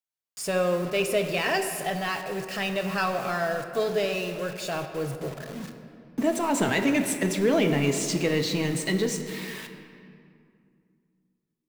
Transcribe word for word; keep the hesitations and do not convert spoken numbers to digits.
So they said yes, and that was kind of how our full day workshop was born. That's awesome. I think it's it's really nice to get a chance and just